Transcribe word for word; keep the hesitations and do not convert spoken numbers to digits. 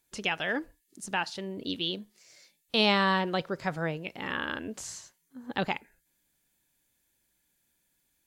together, Sebastian and Evie, and like recovering and okay.